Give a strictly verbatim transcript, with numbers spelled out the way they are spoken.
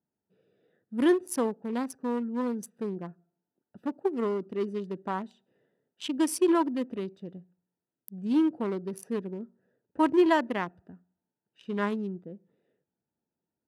Vrând să ocolească, o luă în stânga. Făcu vreo treizeci de pași și găsi loc de trecere. Dincolo de sârmă, porni la dreapta și înainte,